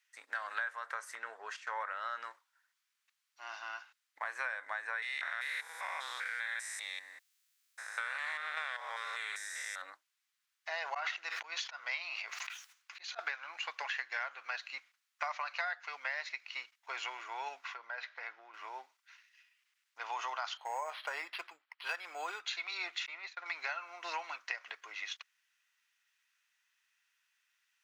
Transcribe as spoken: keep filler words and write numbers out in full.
Assim, não, levanta assim no rosto chorando. Aham. Uhum. Mas é, mas aí... aí assim, é, eu acho que depois também, eu fiquei sabendo, eu não sou tão chegado, mas que tava falando que, ah, que foi o Messi que coisou o jogo, foi o Messi que carregou o jogo, levou o jogo nas costas, aí tipo, desanimou e o time, o time, se eu não me engano, não durou muito tempo depois disso.